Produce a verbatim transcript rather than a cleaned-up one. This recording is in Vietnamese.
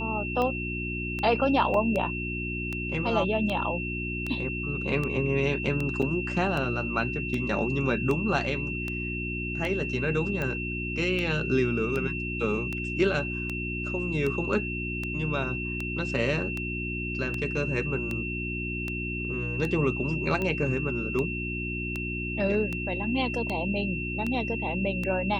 Tốt. Ê, có nhậu không vậy? Em Hay là do nhậu? em em em em em em cũng khá là lành mạnh trong chuyện nhậu, nhưng mà đúng là em thấy là chị nói đúng nha. Cái ờ, liều lượng là nên chất lượng, ý là không nhiều không ít, nhưng mà nó sẽ làm cho cơ thể mình, ừ, nói chung là cũng lắng nghe cơ thể mình là đúng. Dạ. Ừ, phải lắng nghe cơ thể mình, lắng nghe cơ thể mình rồi nè.